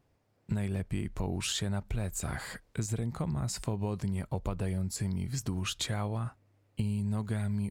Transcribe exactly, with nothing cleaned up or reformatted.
Najlepiej połóż się na plecach, z rękoma swobodnie opadającymi wzdłuż ciała i nogami